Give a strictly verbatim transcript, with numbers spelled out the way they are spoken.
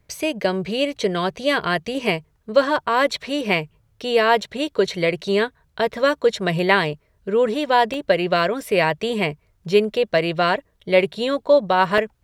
से गंभीर चुनौतियां आती हैं, वह आज भी हैं, कि आज भी कुछ लड़कियां, अथवा कुछ महिलाएं, रूढ़िवादी परिवारों से आती हैं, जिनके परिवार, लड़कियों को बाहर